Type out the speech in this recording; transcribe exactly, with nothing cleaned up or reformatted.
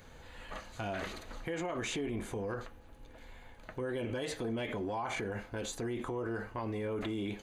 Uh, here's what we're shooting for. We're going to basically make a washer that's three quarter on the O D